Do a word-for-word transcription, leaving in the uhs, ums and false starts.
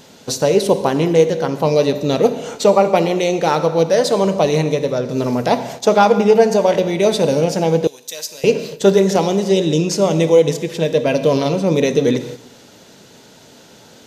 వస్తాయి. సో పన్నెండు అయితే కన్ఫామ్గా చెప్తున్నారు. సో ఒకవేళ పన్నెండు ఏం కాకపోతే సో మనకు పదిహేనుకి అయితే వెళ్తుంది అనమాట. సో కాబట్టి ఇది ఫ్రెండ్స్ వాటి వీడియో. సో రిజల్ట్స్ అనేవి అయితే వచ్చేస్తున్నాయి. సో దీనికి సంబంధించి లింక్స్ అన్నీ కూడా డిస్క్రిప్షన్ అయితే పెడుతూ ఉన్నాను. సో మీరైతే వెళ్ళి